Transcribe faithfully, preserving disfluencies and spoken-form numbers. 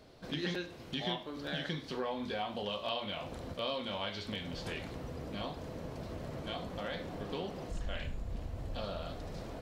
You, you can you can you can throw him down below. Oh no! Oh no! I just made a mistake. No? No? All right. We're cool. All right. Uh.